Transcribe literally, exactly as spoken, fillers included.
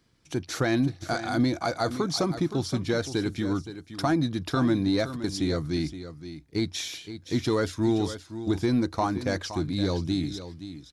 The trend. trend. I, I mean, I, I've I mean, heard some I've people heard some suggest people that if you were if you trying to determine the efficacy of the H O S rules within the context of E L Ds,